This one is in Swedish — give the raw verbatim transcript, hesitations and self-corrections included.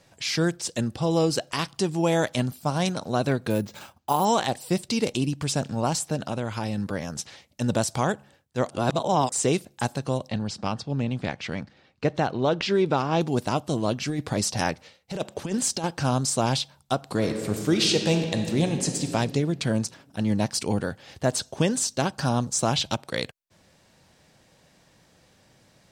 shirts and polos, activewear, and fine leather goods, all at fifty to eighty percent less than other high-end brands. And the best part? They're all safe, ethical, and responsible manufacturing. Get that luxury vibe without the luxury price tag. Hit up quince.com slash upgrade for free shipping and three sixty-five day returns on your next order. That's quince.com slash upgrade.